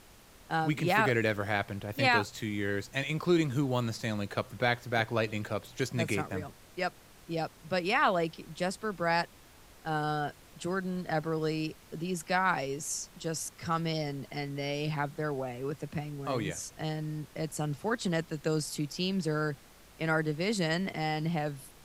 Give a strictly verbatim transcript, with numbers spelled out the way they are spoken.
Um, we can yeah. forget it ever happened. I think yeah. those two years, and including who won the Stanley Cup, the back-to-back Lightning Cups, just negate That's not them. Real. Yep, yep. But yeah, like Jesper Bratt, uh, Jordan Eberle, these guys just come in and they have their way with the Penguins. Oh, yeah. And it's unfortunate that those two teams are in our division and have